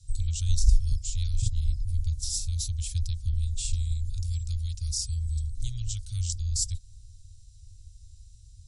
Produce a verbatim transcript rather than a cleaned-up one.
koleżeństwa, przyjaźni wobec osoby świętej pamięci Edwarda Wojtasa, bo niemalże każda z tych